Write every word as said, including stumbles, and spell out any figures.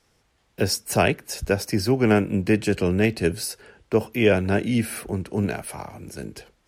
Es zeigt, dass die sogenannten Digital Natives doch eher naiv und unerfahren sind.